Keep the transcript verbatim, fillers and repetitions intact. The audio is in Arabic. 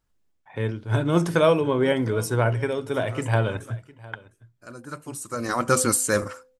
حلو. انا قلت في الاول اوباميانج، بس بعد كده قلت لا، اكيد هالاند. انا اديتك فرصه تانية، عملت اسمي السابع.